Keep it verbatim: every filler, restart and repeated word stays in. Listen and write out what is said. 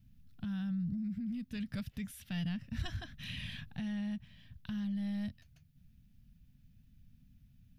Um, nie tylko w tych sferach, ale